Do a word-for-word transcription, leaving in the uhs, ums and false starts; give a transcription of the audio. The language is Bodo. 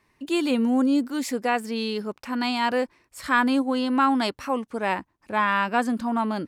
गेलेमुनि गोसो गाज्रि होबथानाय आरो सानै हयै मावनाय फाउलफोरा रागा जोंथावनामोन!